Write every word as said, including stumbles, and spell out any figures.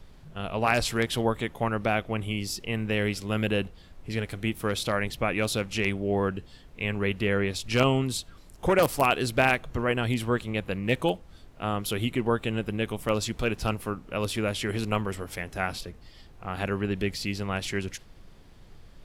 Uh, Elias Ricks will work at cornerback when he's in there. He's limited. He's going to compete for a starting spot. You also have Jay Ward and Ray Darius Jones. Cordell Flott is back, but right now he's working at the nickel. Um, so he could work in at the nickel for L S U. Played a ton for L S U last year. His numbers were fantastic. Uh, had a really big season last year as a